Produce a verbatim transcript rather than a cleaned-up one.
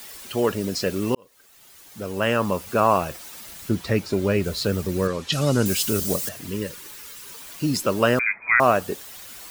toward him and said, "Look, the Lamb of God who takes away the sin of the world." John understood what that meant. He's the Lamb of God that